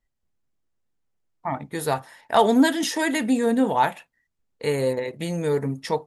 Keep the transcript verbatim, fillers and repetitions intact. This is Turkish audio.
Ha, güzel. Ya onların şöyle bir yönü var. Ee, bilmiyorum çok